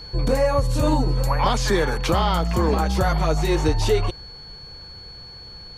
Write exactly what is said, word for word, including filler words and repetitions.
Bells too. My shit a drive through. My trap house is a chicken.